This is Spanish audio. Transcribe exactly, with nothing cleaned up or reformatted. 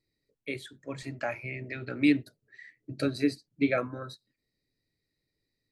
eh, su porcentaje de endeudamiento. Entonces, digamos,